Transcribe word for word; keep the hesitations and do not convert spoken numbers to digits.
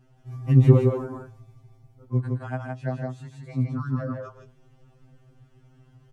Enjoy your book of sixteen hundred.